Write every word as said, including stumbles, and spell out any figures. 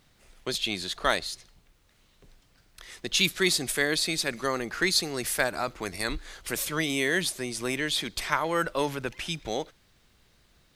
was Jesus Christ. The chief priests and Pharisees had grown increasingly fed up with him. For three years, these leaders who towered over the people